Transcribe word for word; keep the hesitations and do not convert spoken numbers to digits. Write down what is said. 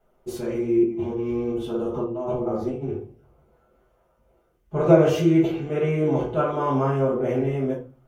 सही सदक़ल्लाहुल अज़ीम। पर्दा नशीद मेरी मोहतरमा माएँ और बहनें,